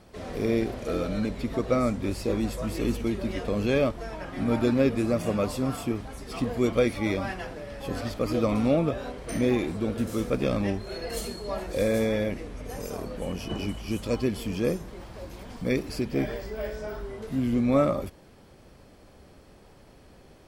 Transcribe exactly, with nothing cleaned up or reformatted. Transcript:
Et euh, mes petits copains de service, du service politique étrangère me donnaient des informations sur ce qu'ils ne pouvaient pas écrire, sur ce qui se passait dans le monde, mais dont ils ne pouvaient pas dire un mot. Et, euh, bon, je, je, je traitais le sujet, mais c'était plus ou moins...